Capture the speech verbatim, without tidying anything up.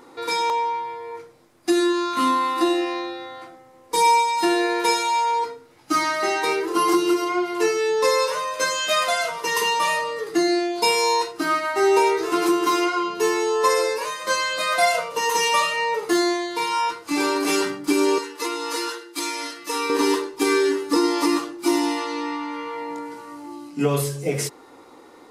Los ex